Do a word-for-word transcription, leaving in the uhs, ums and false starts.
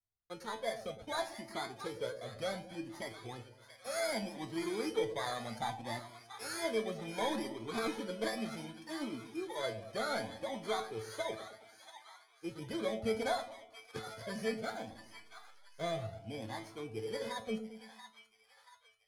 On top of that, so plus he tried to take a, a gun through the checkpoint, and it was an illegal firearm on top of that, and it was loaded with rounds in the magazine. Dude, you are done. Don't drop the soap. If you do, don't pick it up, because you're done. Oh, man, I just don't get it. It happens.